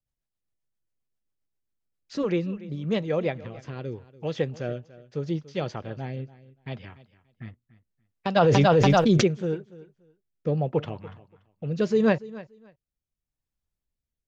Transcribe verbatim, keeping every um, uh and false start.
树林里面有两条岔路，我选择足迹较少的那一那一条。嗯，看到的看到的看到的意境是多么不同啊！我们就是因为